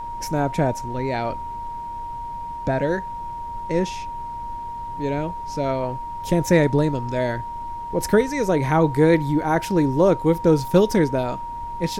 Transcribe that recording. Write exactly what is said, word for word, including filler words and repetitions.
Snapchat's layout better-ish, you know? So, can't say I blame them there. What's crazy is, like, how good you actually look with those filters, though. It's